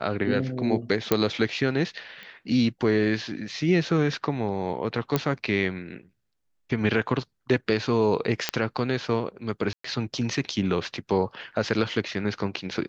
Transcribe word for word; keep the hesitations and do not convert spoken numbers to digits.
agregar como Mm, peso a las flexiones. Y pues sí, eso es como otra cosa que, mm, que mi récord de peso extra con eso me parece que son quince kilos, tipo hacer las flexiones con quince